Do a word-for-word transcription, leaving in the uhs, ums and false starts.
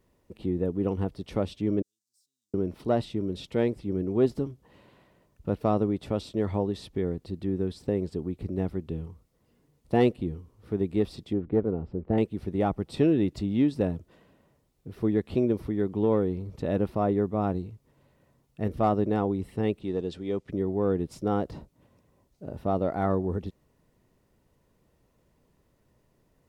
Thank you that we don't have to trust human, human flesh, human strength, human wisdom. But Father, we trust in your Holy Spirit to do those things that we can never do. Thank you for the gifts that you have given us. And thank you for the opportunity to use them for your kingdom, for your glory, to edify your body. And Father, now we thank you that as we open your word, it's not, uh, Father, our word.